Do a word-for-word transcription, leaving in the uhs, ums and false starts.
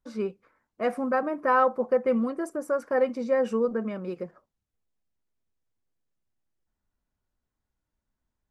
hoje é fundamental, porque tem muitas pessoas carentes de ajuda, minha amiga.